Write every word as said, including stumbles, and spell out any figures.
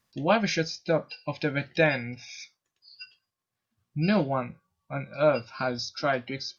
Why we should stop after the tenth? No one on earth has tried to explain.